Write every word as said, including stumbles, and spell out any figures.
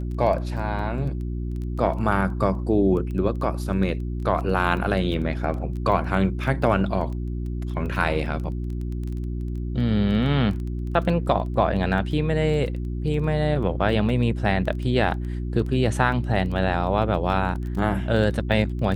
เกาะช้างเกาะมาเกาะกูดหรือว่าเกาะเสม็ดเกาะล้านอะไรอย่างงี้ไหมครับผมเกาะทางภาคตะวันออกของไทยครับผมอืมถ้าเป็นเกาะเกาะอย่างนั้นนะพี่ไม่ได้พี่ไม่ได้บอกว่ายังไม่มีแพลนแต่พี่อ่ะคือพี่จะสร้างแพลนไว้แล้วว่าแบบว่าอ่าเออจะไปหัว